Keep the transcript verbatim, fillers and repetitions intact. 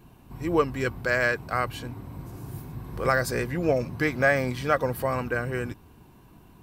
he wouldn't be a bad option. But like I said, if you want big names, you're not going to find them down here in the